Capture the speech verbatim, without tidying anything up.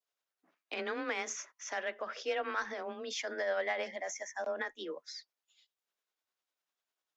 En un mes se recogieron más de un millón de dólares gracias a donativos.